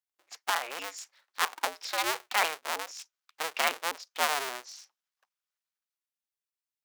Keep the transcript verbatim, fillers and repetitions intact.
Bays have alternate gables and gabled dormers.